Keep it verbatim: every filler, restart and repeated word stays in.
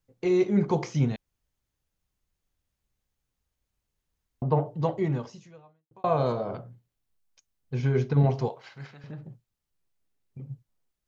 et une coccinelle dans, dans une heure. Si tu ne ramènes pas, euh, je, je te mange toi.